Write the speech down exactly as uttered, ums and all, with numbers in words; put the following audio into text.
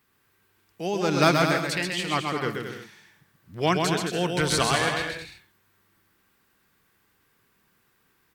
All the love and attention I could have wanted or desired.